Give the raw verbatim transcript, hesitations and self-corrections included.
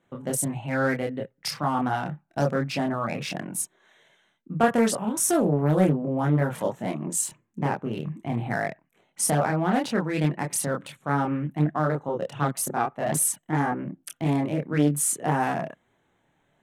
of this inherited trauma over generations. But there's also really wonderful things that we inherit. So I wanted to read an excerpt from an article that talks about this, um, and it reads, uh,